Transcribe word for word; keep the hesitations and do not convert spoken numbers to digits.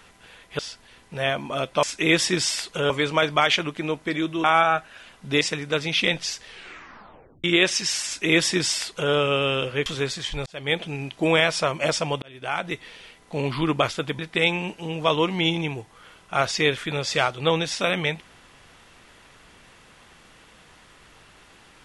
né, esses talvez mais baixa do que no período a, desse ali das enchentes. E esses, esses uh, recursos, esses financiamentos, com essa, essa modalidade, com um juro bastante, ele tem um valor mínimo a ser financiado, não necessariamente